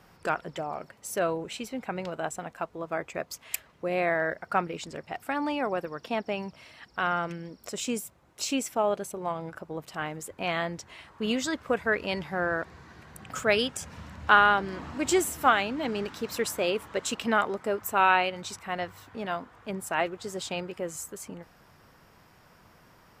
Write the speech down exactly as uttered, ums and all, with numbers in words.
got a dog. So she's been coming with us on a couple of our trips where accommodations are pet friendly or whether we're camping. Um, so she's she's followed us along a couple of times, and we usually put her in her crate, um, which is fine. I mean, it keeps her safe, but she cannot look outside, and she's kind of, you know, inside, which is a shame because the scenery